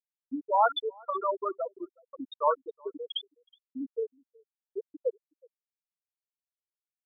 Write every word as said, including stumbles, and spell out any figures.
You watch it turnover numbers from start to finish.